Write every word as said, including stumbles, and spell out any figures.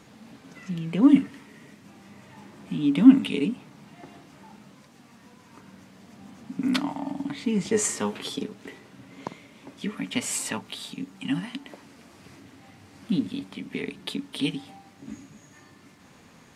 What are you doing? What are you doing, kitty? No, she's just so cute. You are just so cute, you know that? You're a very cute kitty.